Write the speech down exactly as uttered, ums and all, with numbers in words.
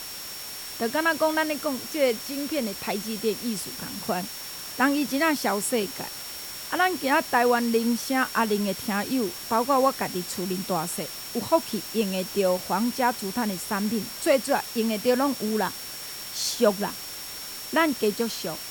就敢若讲咱咧讲这个晶片的台积电意思同款，当伊真啊销世界。啊，咱今仔台湾铃声阿玲的听友，包括我家己厝恁大细，有福气用会到皇家竹炭的产品，最主要用会到拢有啦，俗啦，咱继续俗。